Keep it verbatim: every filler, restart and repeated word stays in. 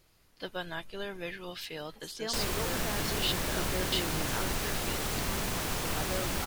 The binocular visual field is the superposition of the two binocular fields.